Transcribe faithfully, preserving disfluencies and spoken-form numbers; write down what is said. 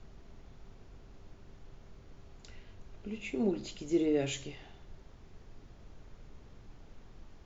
включи мультики деревяшки